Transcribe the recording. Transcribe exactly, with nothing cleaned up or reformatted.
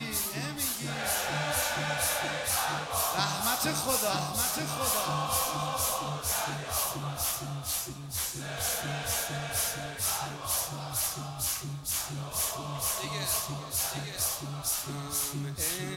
نمیگی رحمت خدا رحمت خدا دیگه دیگه